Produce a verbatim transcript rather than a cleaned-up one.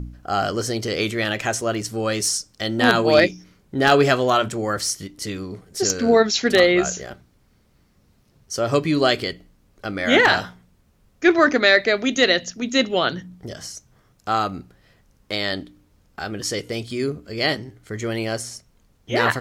uh, listening to Adriana Casaletti's voice, and now oh we now we have a lot of dwarves to, to just to dwarves for days. About, yeah. So I hope you like it, America. Yeah. Good work, America. We did it. We did one. Yes. Um, and I'm going to say thank you again for joining us. Yeah. Now for